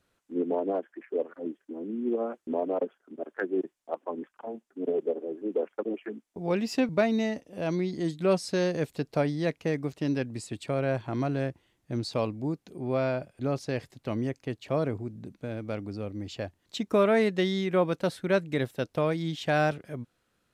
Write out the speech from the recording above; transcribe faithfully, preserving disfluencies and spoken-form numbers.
نیمانه از کشورهای اسلامی و نیمانه از مرکز افغانستان در غزنی داشته باشیم. والی صاحب، بین امی اجلاس افتتاحیه که گفتین در بیست و چهارم حمل امسال بود و اجلاس اختتامیه که چهار هود برگزار میشه، چی کارهای در این رابطه صورت گرفته تا این شهر